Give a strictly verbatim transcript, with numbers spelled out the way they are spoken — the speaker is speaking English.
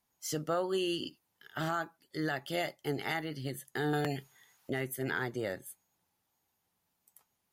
Siboli Haklaqet and added his own notes and ideas.